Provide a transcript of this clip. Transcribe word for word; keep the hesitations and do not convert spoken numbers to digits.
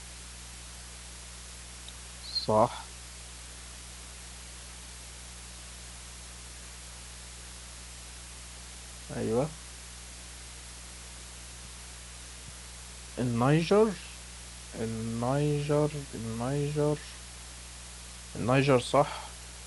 صح. ايوه. النيجر النيجر النيجر النيجر صح.